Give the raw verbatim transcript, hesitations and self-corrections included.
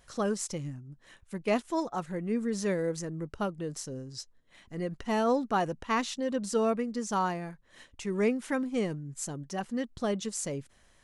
close to him, forgetful of her new reserves and repugnances, and impelled by the passionate absorbing desire to wring from him some definite pledge of safety.